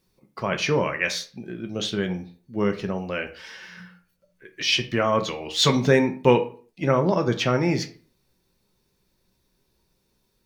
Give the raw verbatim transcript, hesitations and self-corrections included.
quite sure. I guess it must have been working on the shipyards or something. But, you know, a lot of the Chinese